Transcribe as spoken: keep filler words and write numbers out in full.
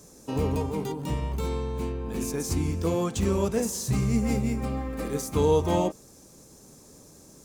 Necesito yo decir, eres todo